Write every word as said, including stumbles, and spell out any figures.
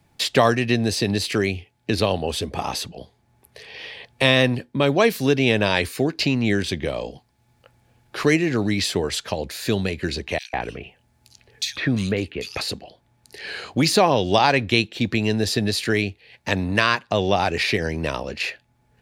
started in this industry is almost impossible. And my wife Lydia and I, fourteen years ago, created a resource called Filmmakers Academy to make it possible. We saw a lot of gatekeeping in this industry and not a lot of sharing knowledge.